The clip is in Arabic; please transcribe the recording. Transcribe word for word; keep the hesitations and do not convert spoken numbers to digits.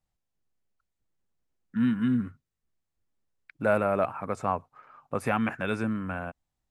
امم لا لا لا، حاجة صعبة. خلاص يا عم، احنا لازم